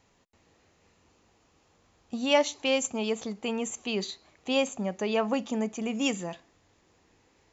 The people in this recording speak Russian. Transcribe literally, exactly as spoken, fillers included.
ешь песня если ты не спишь песня то я выкину телевизор